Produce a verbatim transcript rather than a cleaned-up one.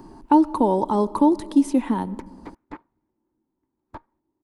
I'll call, I'll call to kiss your hand.